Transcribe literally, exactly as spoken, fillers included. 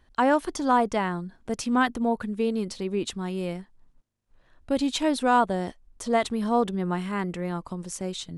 I offered to lie down, that he might the more conveniently reach my ear, but he chose rather to let me hold him in my hand during our conversation.